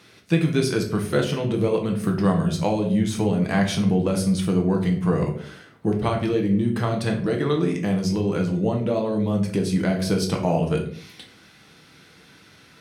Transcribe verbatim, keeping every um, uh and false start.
Think of this as professional development for drummers, all useful and actionable lessons for the working pro. We're populating new content regularly, and as little as one dollar a month gets you access to all of it.